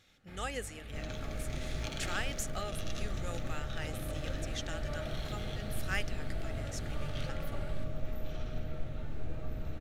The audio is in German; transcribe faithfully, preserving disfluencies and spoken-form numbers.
neue Serie heraus. Tribes of Europa heißt sie und sie startet am kommenden Freitag bei der Streaming-Plattform.